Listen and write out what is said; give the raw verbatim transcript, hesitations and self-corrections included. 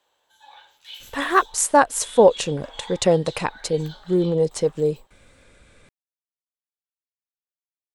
"Perhaps that's fortunate," returned the captain, ruminatively.